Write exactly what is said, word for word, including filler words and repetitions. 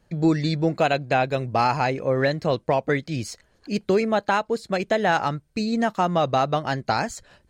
Libo-libong karagdagang bahay o rental properties. Ito'y matapos maitala ang pinakamababang antas